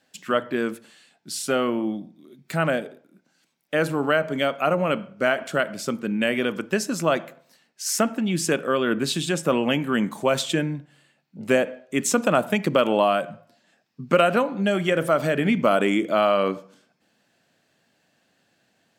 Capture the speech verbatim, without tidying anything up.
destructive. So kind of as we're wrapping up, I don't want to backtrack to something negative, but this is like something you said earlier. This is just a lingering question that it's something I think about a lot, but I don't know yet if I've had anybody uh,